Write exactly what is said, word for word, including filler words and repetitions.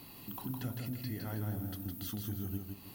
kontaktierte Island und zugehörigen